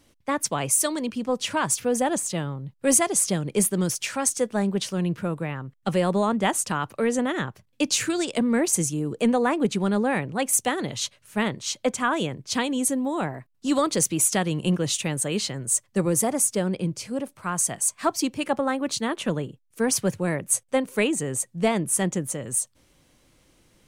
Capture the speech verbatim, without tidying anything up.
That's why so many people trust Rosetta Stone. Rosetta Stone is the most trusted language learning program, available on desktop or as an app. It truly immerses you in the language you want to learn, like Spanish, French, Italian, Chinese, and more. You won't just be studying English translations. The Rosetta Stone intuitive process helps you pick up a language naturally, first with words, then phrases, then sentences.